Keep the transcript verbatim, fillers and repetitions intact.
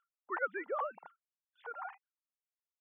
Where's he gone? Said I.